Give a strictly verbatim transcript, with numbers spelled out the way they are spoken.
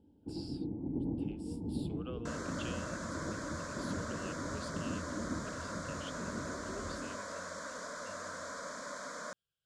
It tastes sort of like a gin, it tastes sort of like whiskey, but it's actually those things.